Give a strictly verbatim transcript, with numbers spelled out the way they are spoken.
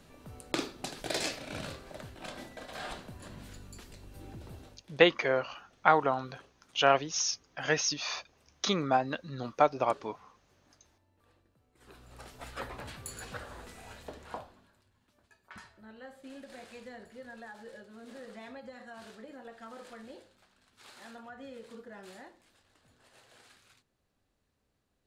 Baker, Howland, Jarvis, Récif, Kingman n'ont pas de drapeau. நல்ல sealed பேக்கேஜா இருக்கு. நல்ல அது அது வந்து டேமேஜ் ஆகாதபடி நல்ல கவர் பண்ணி அந்த மாதிரி கொடுக்குறாங்க.